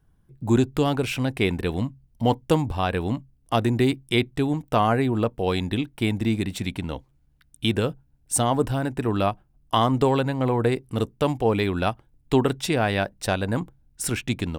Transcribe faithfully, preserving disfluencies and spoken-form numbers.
ഗുരുത്വാകർഷണ കേന്ദ്രവും മൊത്തം ഭാരവും അതിന്റെ ഏറ്റവും താഴെയുള്ള പോയിന്റിൽ കേന്ദ്രീകരിച്ചിരിക്കുന്നു, ഇത് സാവധാനത്തിലുള്ള ആന്ദോളനങ്ങളോടെ നൃത്തം പോലെയുള്ള തുടർച്ചയായ ചലനം സൃഷ്ടിക്കുന്നു.